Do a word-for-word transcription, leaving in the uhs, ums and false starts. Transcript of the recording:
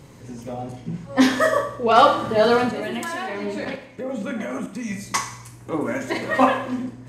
This is gone. Well, the other one's right next to Jeremy. It was the ghosties. Oh, that's